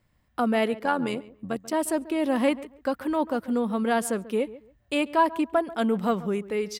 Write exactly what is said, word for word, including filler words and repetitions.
अमेरिकामे बच्चासभकेँ रहैत कखनो कखनो हमरासभकेँ एकाकीपन अनुभव होइत अछि।